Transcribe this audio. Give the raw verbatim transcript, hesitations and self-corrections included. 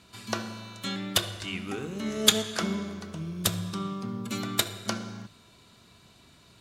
Tiba aku